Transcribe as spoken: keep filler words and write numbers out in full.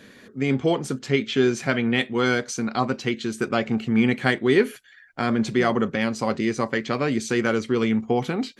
The importance of teachers having networks and other teachers that they can communicate with um, and to be able to bounce ideas off each other. You see that as really important.